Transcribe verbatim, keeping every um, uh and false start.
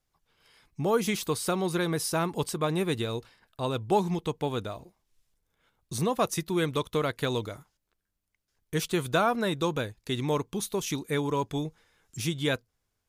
Mojžiš to samozrejme sám od seba nevedel, ale Boh mu to povedal. Znova citujem doktora Kelloga. Ešte v dávnej dobe, keď mor pustošil Európu, Židia